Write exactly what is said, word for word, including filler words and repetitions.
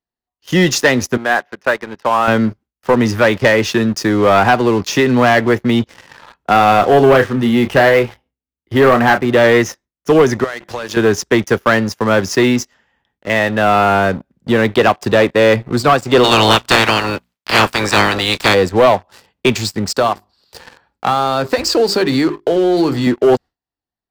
Huge thanks to Matt for taking the time from his vacation to uh, have a little chin wag with me, uh, all the way from the U K, here on Happy Days. It's always a great pleasure to speak to friends from overseas and, uh, you know, get up to date there. It was nice to get a little update on how things are in the U K as well. Interesting stuff. Uh, thanks also to you, all of you.